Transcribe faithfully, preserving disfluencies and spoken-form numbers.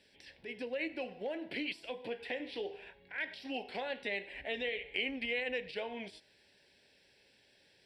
They delayed the one piece of potential actual content, and then Indiana Jones